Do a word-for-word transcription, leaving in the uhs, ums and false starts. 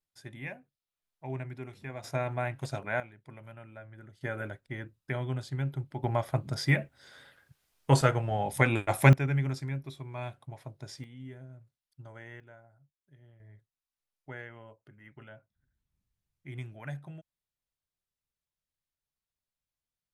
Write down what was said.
¿Sería? ¿O una mitología basada más en cosas reales? Por lo menos la mitología de las que tengo conocimiento, un poco más fantasía. O sea, como fue las fuentes de mi conocimiento son más como fantasía, novelas, eh, juegos, películas. Y ninguna es como